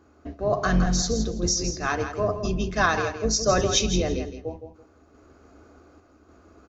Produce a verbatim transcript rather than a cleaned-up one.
hanno assunto questo incarico i vicari apostolici di Aleppo.